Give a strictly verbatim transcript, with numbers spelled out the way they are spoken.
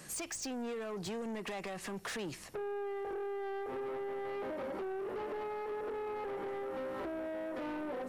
sixteen-year-old Ewan McGregor from Crieff.